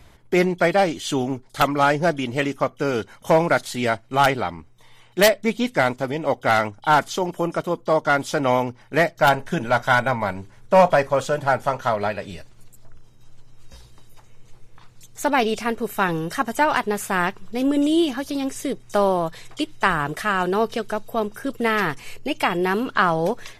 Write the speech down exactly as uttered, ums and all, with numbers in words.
เป็นไปได้สูงทำลายเรือบินเฮลิคอปเตอร์ของรัสเซียหลายลำและวิกฤตการตะวันออกกลางอาจส่งผลกระทบต่อการสนองและการขึ้นราคาน้ำมันต่อไปขอเชิญท่านฟังข่าวรายละเอียดสบายดีท่านผู้ฟังข้าพเจ้าอัฏนศักดิ์ในมื้อนี้เฮาจะยังสืบต่อติดตามข่าวนอกเกี่ยวกับความคืบหน้าในการนําเอา